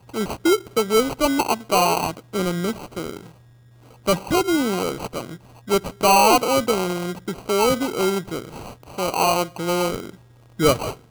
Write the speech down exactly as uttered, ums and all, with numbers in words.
We seek the wisdom of God in a mystery, the hidden wisdom which God ordained before the ages for our glory. Yes.